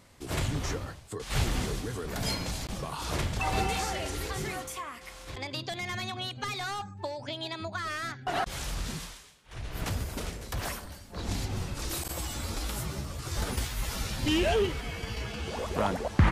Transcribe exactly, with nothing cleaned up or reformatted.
Future for Purina Riverlands. Under attack. Nandito na naman yung ipal, oh. Pukingin ang mukha, ha. Run.